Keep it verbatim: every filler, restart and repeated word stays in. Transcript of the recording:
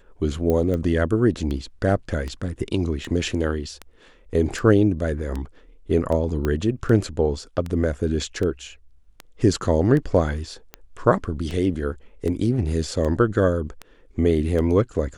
was one of the Aborigines baptized by the English missionaries and trained by them in all the rigid principles of the Methodist Church. His calm replies, proper behavior, and even his somber garb made him look like